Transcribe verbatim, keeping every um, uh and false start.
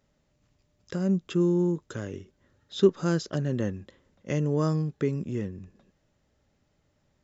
Tan Choo Kai Subhas Anandan and Hwang Peng Yuan